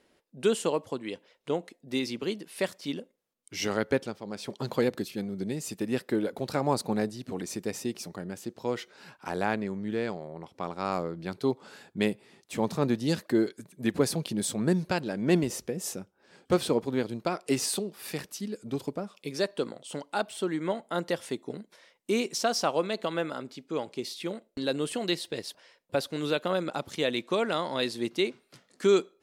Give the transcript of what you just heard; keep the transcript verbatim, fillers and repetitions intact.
de se reproduire. Donc des hybrides fertiles. Je répète l'information incroyable que tu viens de nous donner, c'est-à-dire que contrairement à ce qu'on a dit pour les cétacés qui sont quand même assez proches, à l'âne et au mulet, on en reparlera euh, bientôt, mais tu es en train de dire que des poissons qui ne sont même pas de la même espèce peuvent se reproduire d'une part et sont fertiles d'autre part ? Exactement, sont absolument interféconds. Et ça, ça remet quand même un petit peu en question la notion d'espèce. Parce qu'on nous a quand même appris à l'école, hein, en S V T, que